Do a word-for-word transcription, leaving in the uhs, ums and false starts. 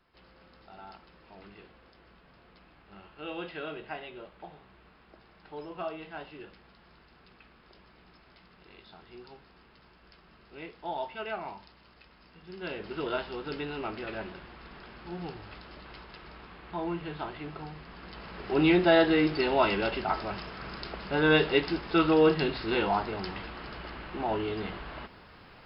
好啦，泡温泉。嗯，喝了温泉会不会太那个？哦，头都快要淹下去了。哎，赏星空。哎，哦，好漂亮哦！真的哎，不是我在说，这边真的蛮漂亮的。哦，泡温泉赏星空。我宁愿待在这一整晚，也不要去打怪。在这边，哎，这这座温泉池可以挖掉吗？冒烟哎。